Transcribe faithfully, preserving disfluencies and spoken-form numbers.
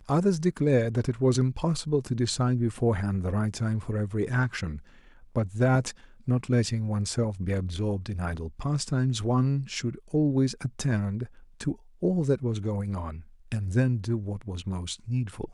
Others declared that it was impossible to decide beforehand the right time for every action, but that, not letting oneself be absorbed in idle pastimes, one should always attend to all that was going on, and then do what was most needful.